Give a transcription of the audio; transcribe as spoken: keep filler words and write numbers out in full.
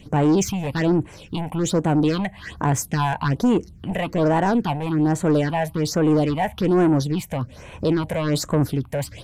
país y llegaron incluso también hasta aquí. Recordarán también unas oleadas de solidaridad que no hemos visto en otros conflictos.